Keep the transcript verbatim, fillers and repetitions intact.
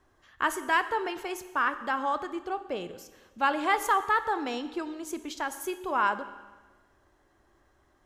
A cidade também fez parte da Rota de Tropeiros. Vale ressaltar também que o município está situado